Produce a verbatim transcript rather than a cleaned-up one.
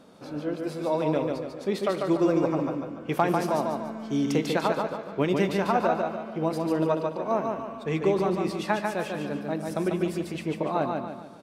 This is, this is all he knows. So he starts Googling Muhammad. He finds Islam. He takes Shahada. When he takes Shahada, he wants to learn about the Quran. So he goes on these chat sessions and finds somebody needs to teach me Quran.